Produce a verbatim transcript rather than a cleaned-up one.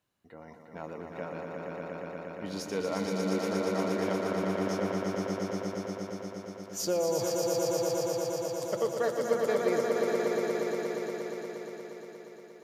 Going now that we've got it. We just did it. I'm in the mood for the round we have so. So.